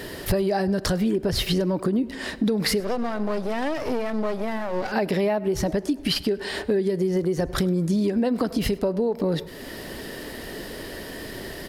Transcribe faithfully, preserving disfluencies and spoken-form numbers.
Enfin, à notre avis, il n'est pas suffisamment connu. Donc c'est vraiment un moyen, et un moyen euh, agréable et sympathique, puisqu'il euh, y a des, des après-midi, même quand il ne fait pas beau, on peut